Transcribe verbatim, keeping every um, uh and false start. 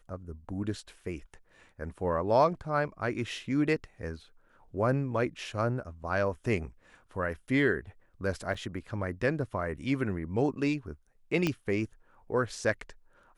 of the Buddhist faith, and for a long time I eschewed it as one might shun a vile thing, for I feared lest I should become identified even remotely with any faith or sect